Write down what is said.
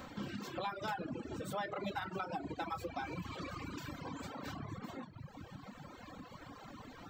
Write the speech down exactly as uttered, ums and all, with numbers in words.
pelanggan sesuai permintaan pelanggan kita masukkan.